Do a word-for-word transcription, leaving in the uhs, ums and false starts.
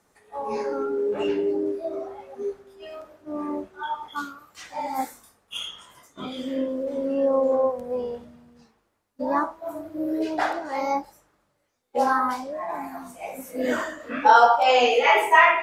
Okay, let's start.